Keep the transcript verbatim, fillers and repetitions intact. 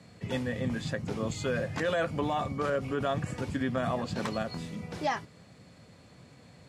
in, in de sector. Dus uh, heel erg be bedankt dat jullie mij alles hebben laten zien. Ja.